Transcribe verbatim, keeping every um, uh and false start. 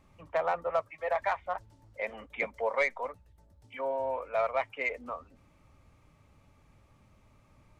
instalando la primera casa en un tiempo récord. Yo la verdad es que no